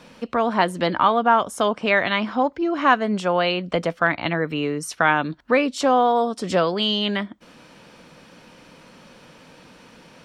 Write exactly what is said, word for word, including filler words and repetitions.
April has been all about soul care, and I hope you have enjoyed the different interviews from Rachel to Jolene.